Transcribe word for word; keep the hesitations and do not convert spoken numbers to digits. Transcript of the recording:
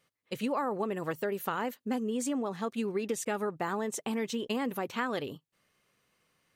If you are a woman over thirty-five, magnesium will help you rediscover balance, energy, and vitality.